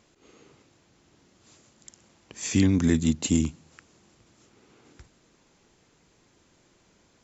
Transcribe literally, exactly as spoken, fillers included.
фильм для детей